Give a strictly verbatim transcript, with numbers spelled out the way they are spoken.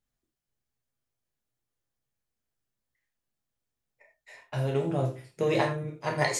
Ờ, đúng rồi, tôi ăn ăn hải